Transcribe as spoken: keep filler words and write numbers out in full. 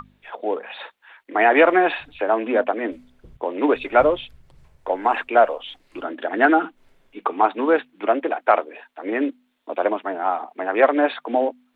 y jueves. Mañana viernes será un día también con nubes y claros, con más claros durante la mañana y con más nubes durante la tarde. También notaremos mañana, mañana viernes como